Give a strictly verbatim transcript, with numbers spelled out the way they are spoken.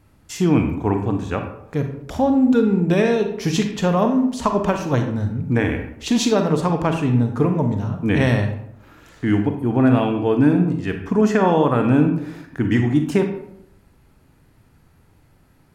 쉬운 그런 펀드죠. 그러니까 펀드인데 주식처럼 사고 팔 수가 있는, 네. 실시간으로 사고 팔 수 있는 그런 겁니다. 네. 예. 요번, 요번에 나온 거는 이제 프로쉐어라는 그 미국 이티에프